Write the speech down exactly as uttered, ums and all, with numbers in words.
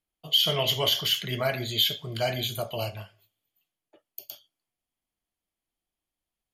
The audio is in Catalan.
Són els boscos primaris i secundaris de plana.